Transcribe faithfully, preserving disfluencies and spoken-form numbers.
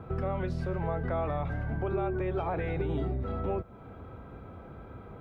कां विच सुरमा काला बुल्लां ते लारे नी।